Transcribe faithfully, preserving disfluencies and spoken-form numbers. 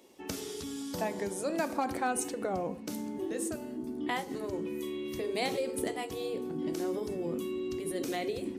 Dein gesunder Podcast to go. Listen and move. Für mehr Lebensenergie und innere Ruhe. Wir sind Maddie